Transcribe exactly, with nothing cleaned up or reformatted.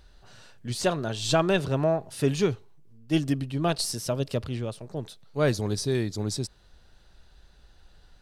Lucerne n'a jamais vraiment fait le jeu. Dès le début du match, c'est Servette qui a pris le jeu à son compte. Ouais, ils ont laissé, ils ont laissé